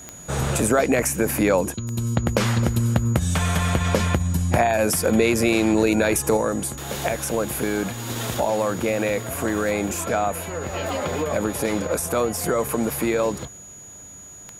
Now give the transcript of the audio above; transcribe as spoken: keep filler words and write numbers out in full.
which is right next to the field. Has amazingly nice dorms, excellent food, all organic, free-range stuff. Everything a stone's throw from the field.